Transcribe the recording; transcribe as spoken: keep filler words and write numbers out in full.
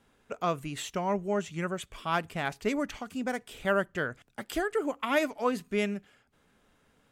Of the Star Wars Universe podcast. Today we're talking about a character, a character who I have always been